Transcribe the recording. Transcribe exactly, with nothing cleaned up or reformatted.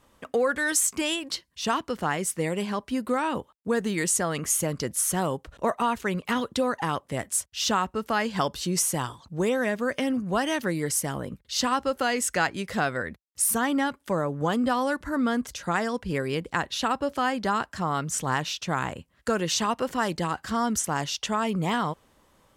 Order stage? Shopify's there to help you grow. Whether you're selling scented soap or offering outdoor outfits, Shopify helps you sell. Wherever and whatever you're selling, Shopify's got you covered. Sign up for a one dollar per month trial period at shopify.com slash try. Go to shopify.com slash try now.